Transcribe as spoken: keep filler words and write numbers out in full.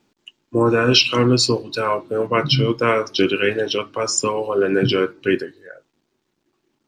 مادرش قبل سقوط هواپیما بچه رو در جلیقه نجات بسته و حالا نجات پیدا کرده.